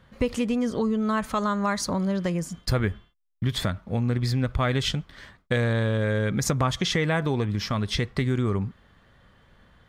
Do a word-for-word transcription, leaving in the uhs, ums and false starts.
Beklediğiniz oyunlar falan varsa onları da yazın. Tabii. Lütfen onları bizimle paylaşın. Ee, mesela başka şeyler de olabilir şu anda. Chat'te görüyorum.